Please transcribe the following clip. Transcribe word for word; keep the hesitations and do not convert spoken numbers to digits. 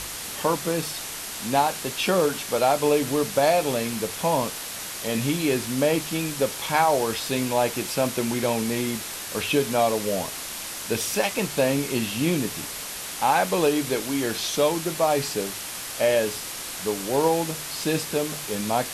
purpose, not the church, but I believe we're battling the punk, and he is making the power seem like it's something we don't need or should not have want. The second thing is unity. I believe that we are so divisive as the world system, in my